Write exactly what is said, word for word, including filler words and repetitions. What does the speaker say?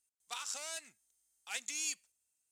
Wachen! Ein Dieb!